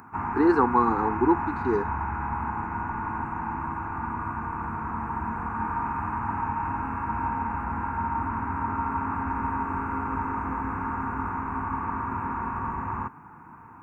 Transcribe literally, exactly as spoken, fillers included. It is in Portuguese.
Empresa é, uma, é um grupo? O que é?